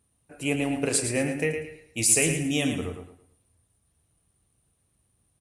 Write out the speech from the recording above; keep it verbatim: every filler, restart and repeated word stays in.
tiene un presidente y seis miembros.